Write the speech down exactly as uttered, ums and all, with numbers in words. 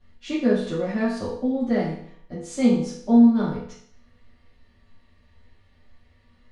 She goes to rehearsal all day and sings all night.